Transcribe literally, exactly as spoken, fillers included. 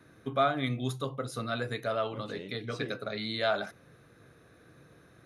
agrupaban en gustos personales de cada uno, de qué Ok, es lo que te sí. atraía a la